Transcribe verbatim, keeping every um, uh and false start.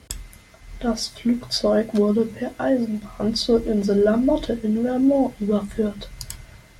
Das Flugzeug wurde per Eisenbahn zur Insel La Motte in Vermont überführt.